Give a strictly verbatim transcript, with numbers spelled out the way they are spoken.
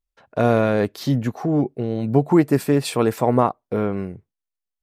euh, qui du coup ont beaucoup été faits sur les formats euh,